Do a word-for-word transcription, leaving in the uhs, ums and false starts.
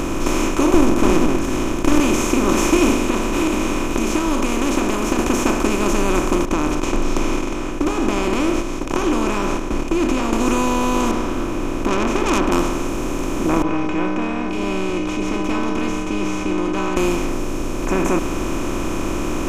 Comunque, carissimo, sì, diciamo che noi abbiamo sempre un sacco di cose da raccontarci. Va bene, allora io ti auguro buona serata. Buona anche a te. E ci sentiamo prestissimo, dai. Senza